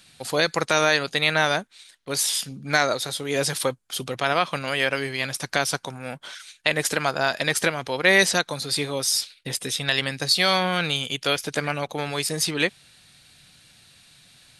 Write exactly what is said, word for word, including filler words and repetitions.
Como fue deportada y no tenía nada, pues nada, o sea, su vida se fue súper para abajo, ¿no? Y ahora vivía en esta casa como en extrema, en extrema pobreza, con sus hijos, este, sin alimentación y, y todo este tema, ¿no? Como muy sensible.